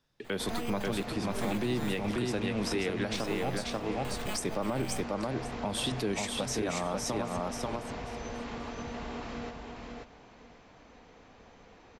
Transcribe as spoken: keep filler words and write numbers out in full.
Euh, surtout que maintenant j'ai pris un plan B, mais avec les années on faisait l'achat-revente, donc c'était pas mal, c'était pas mal. Ensuite euh, je suis passé à un cent vingt.